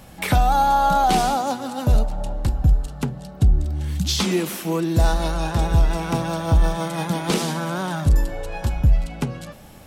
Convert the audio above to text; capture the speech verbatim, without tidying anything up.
cup, cheerful life.